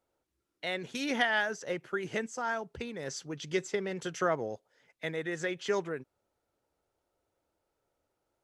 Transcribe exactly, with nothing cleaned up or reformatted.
And he has a prehensile penis, which gets him into trouble. And it is a children.